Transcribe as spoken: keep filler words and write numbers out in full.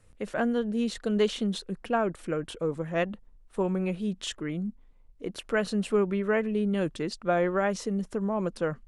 If under these conditions a cloud floats overhead, forming a heat screen, its presence will be readily noticed by a rise in the thermometer.